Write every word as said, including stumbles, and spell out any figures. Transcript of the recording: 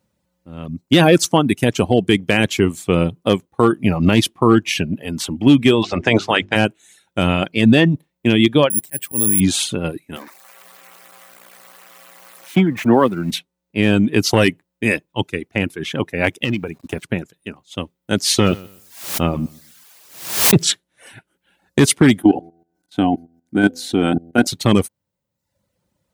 Um, yeah, it's fun to catch a whole big batch of uh, of per, you know, nice perch and, and some bluegills and things like that. Uh, and then, you know, you go out and catch one of these, uh, you know, huge northerns, and it's like, yeah, okay, panfish. Okay, I, anybody can catch panfish, you know. So that's uh, um, it's it's pretty cool. So that's uh, that's a ton of.